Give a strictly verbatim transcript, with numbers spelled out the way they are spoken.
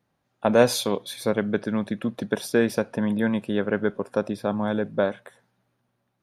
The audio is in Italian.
Adesso si sarebbe tenuti tutti per sé i sette milioni che gli avrebbe portati Samuele Berck.